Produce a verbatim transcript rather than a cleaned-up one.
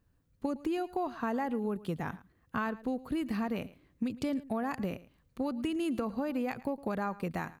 ᱯᱟᱹᱛᱭᱟᱹᱣ ᱠᱚ ᱦᱟᱞᱟ ᱨᱩᱣᱟᱹᱲ ᱠᱮᱫᱟ ᱟᱨ ᱯᱩᱠᱷᱨᱤ ᱫᱷᱟᱨᱮ ᱢᱤᱫᱴᱮᱱ ᱚᱲᱟᱜ ᱨᱮ ᱯᱚᱫᱫᱤᱱᱤ ᱫᱚᱦᱚᱭ ᱨᱮᱭᱟᱜ ᱠᱚ ᱠᱚᱨᱟᱣ ᱠᱮᱫᱟ ᱾